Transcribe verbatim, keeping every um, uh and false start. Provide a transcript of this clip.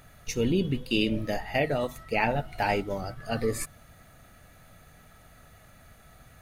He eventually became the head of Gallup Taiwan, a research